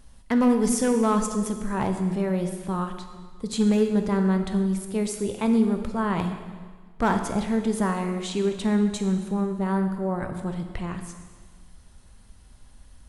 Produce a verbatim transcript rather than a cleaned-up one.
Emily was so lost in surprise and various thought that she made Madame Montoni scarcely any reply, but at her desire she returned to inform Valancourt of what had passed.